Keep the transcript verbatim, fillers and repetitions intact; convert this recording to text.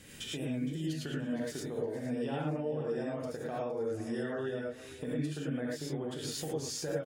in eastern New Mexico, and the Llano, or the Llano Estacado is the area in eastern New Mexico which is full of steppe